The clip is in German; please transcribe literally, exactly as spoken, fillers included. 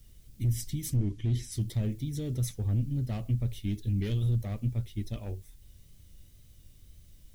Ist dies möglich, so teilt dieser das vorhandene Datenpaket in mehrere Datenpakete auf.